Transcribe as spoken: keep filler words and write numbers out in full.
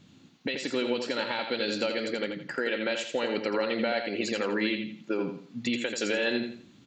basically what's going to happen is Duggan's going to create a mesh point with the running back, and he's going to read the defensive end